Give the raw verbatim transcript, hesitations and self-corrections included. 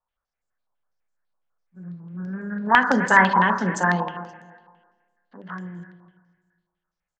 อืม น่าสนใจค่ะ น่าสนใจ อือ